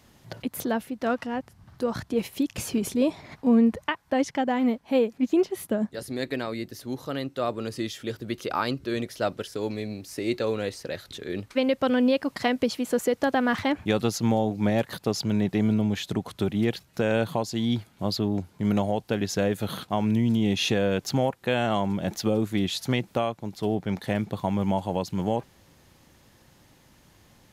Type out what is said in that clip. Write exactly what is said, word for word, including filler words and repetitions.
Jetzt laufe ich hier gerade durch die Fixhäuschen und ah, da ist gerade eine. Hey, wie findest du es da? Ja, also wir gehen auch jedes Wochenende hier, aber es ist vielleicht ein bisschen eintönig, aber so mit dem See da unten ist es recht schön. Wenn jemand noch nie gecampt ist, wieso sollte er das machen? Ja, dass man merkt, dass man nicht immer nur strukturiert äh, kann sein kann. Also in einem Hotel ist es einfach, am neun Uhr ist äh, zum Morgen, am zwölf Uhr ist zum Mittag und so. Beim Campen kann man machen, was man will.